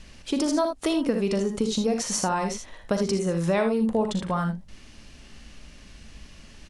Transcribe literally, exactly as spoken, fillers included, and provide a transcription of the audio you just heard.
She does not think of it as a teaching exercise, but it is a very important one.